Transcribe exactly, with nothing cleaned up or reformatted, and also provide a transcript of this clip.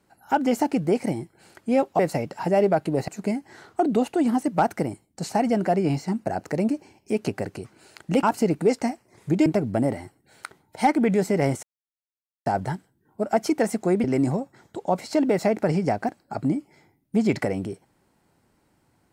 आप जैसा कि देख रहे हैं ये वेबसाइट हजारीबाग की वेबसाइट चुके हैं। और दोस्तों यहाँ से बात करें तो सारी जानकारी यहीं से हम प्राप्त करेंगे एक एक करके। लेकिन आपसे रिक्वेस्ट है वीडियो तक बने रहें, फेक वीडियो से रहें सावधान, और अच्छी तरह से कोई भी लेनी हो तो ऑफिशियल वेबसाइट पर ही जाकर अपनी विजिट करेंगे।